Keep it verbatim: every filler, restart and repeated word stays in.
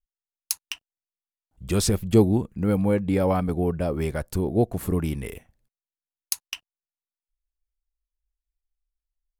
Joseph Njogu niwe mwendia wa migunda wĩ gatũ gũkũ bũrũri-inĩ.